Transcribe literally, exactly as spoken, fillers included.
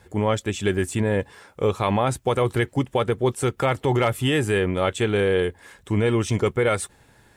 cunoaște și le deține Hamas, poate au trecut, poate pot să cartografieze acele tuneluri și încăperi ascunse.